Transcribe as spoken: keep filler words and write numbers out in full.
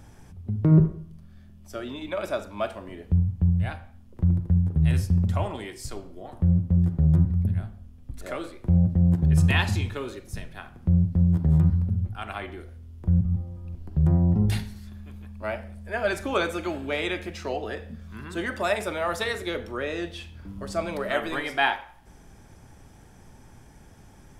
So you, you notice how it's much more muted. Yeah. And it's tonally, it's so warm. You know? It's yeah. cozy. It's nasty and cozy at the same time. I don't know how you do it. Right? No, and it's cool. It's like a way to control it. Mm-hmm. So if you're playing something, or say it's like a bridge or something where everything. Bring it back.